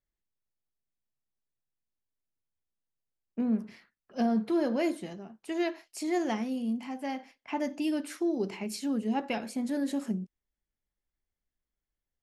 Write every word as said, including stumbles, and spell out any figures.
嗯，呃，对，我也觉得，就是其实蓝盈莹她在她的第一个初舞台，其实我觉得她表现真的是很